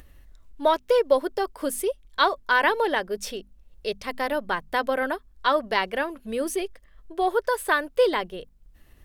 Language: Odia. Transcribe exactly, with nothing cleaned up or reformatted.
ମତେ ବହୁତ ଖୁସି ଆଉ ଆରାମ ଲାଗୁଛି । ଏଠାକାର ବାତାବରଣ ଆଉ ବ୍ୟାକ୍‌ଗ୍ରାଉଣ୍ଡ୍ ମ୍ୟୁଜିକ୍ ବହୁତ ଶାନ୍ତି ଲାଗେ ।